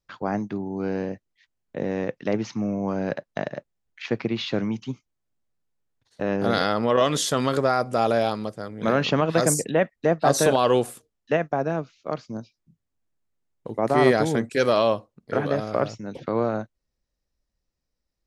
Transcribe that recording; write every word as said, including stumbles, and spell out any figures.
وعنده آه، آه، لعيب اسمه آه، آه، مش فاكر ايه الشرميتي. آه، انا مروان الشماغ ده عدى عليا عامة مروان يعني، الشماغ ده كان بي- حاسس لعب لعب حاسه بعدها معروف. لعب بعدها في أرسنال. بعدها على اوكي، عشان طول كده اه راح لعب في يبقى. أرسنال، فهو